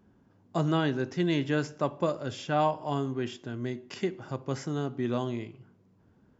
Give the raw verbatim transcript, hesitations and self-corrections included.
annoyed the teenager toppled a shelf on which the maid kept her personal belonging